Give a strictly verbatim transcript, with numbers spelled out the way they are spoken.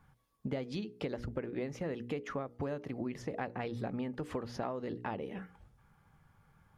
De allí que la supervivencia del quechua pueda atribuirse al aislamiento forzado del área.